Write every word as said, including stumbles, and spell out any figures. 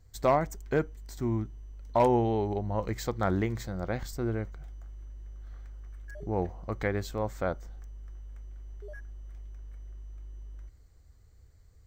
Start up to... Oh, omhoog. Ik zat naar links en rechts te drukken. Wow, oké, okay, dit is wel vet.